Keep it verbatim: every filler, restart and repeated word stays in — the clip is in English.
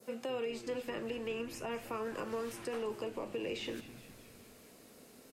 of the original family names are found amongst the local population.